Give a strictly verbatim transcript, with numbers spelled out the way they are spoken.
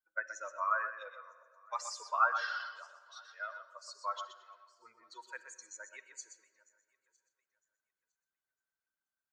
bei dieser Wahl, äh, was zur Wahl stand, ja, und was zur Wahl steht. Und insofern ist dieses Ergebnis jetzt nicht